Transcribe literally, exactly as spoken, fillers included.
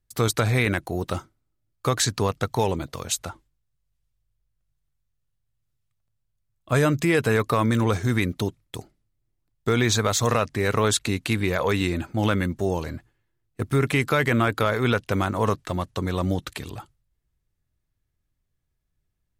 kahdestoista heinäkuuta kaksituhattakolmetoista. Ajan tietä, joka on minulle hyvin tuttu. Pölisevä soratie roiskii kiviä ojiin molemmin puolin ja pyrkii kaiken aikaa yllättämään odottamattomilla mutkilla.